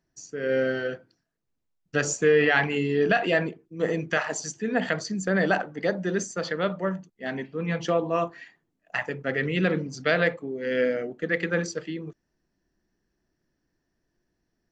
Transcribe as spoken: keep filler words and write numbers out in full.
بس بس يعني لا يعني م- انت حسستني خمسين سنة، لا بجد لسه شباب برضه، يعني الدنيا ان شاء الله هتبقى جميلة بالنسبة لك و- وكده كده لسه في